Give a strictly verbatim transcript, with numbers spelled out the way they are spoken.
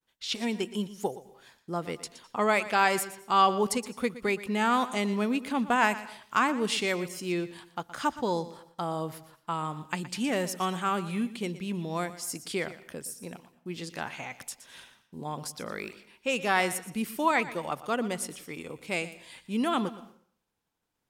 sharing the info. Love it. All right, guys, uh, we'll take a quick break now. And when we come back, I will share with you a couple of um, ideas on how you can be more secure because, you know, we just got hacked. Long story. Hey, guys, before I go, I've got a message for you, okay? You know I'm a